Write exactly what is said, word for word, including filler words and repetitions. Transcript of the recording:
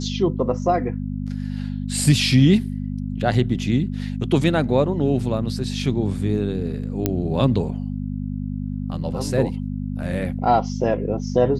assistiu toda a saga? Assisti, já repeti. Eu tô vendo agora o novo lá. Não sei se você chegou a ver o Andor, a nova Andor. série. É. Ah, sério, a série